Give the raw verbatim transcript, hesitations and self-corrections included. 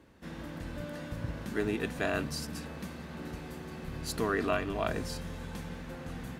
really advanced storyline-wise.